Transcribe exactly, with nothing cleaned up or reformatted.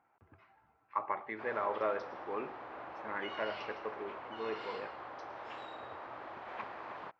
A partir de la obra de fútbol, se analiza el aspecto productivo y poder.